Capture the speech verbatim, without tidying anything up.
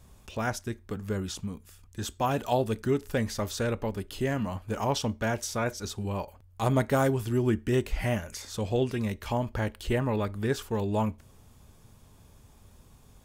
Plastic but very smooth. Despite all the good things I've said about the camera, there are some bad sides as well. I'm a guy with really big hands, so holding a compact camera like this for a long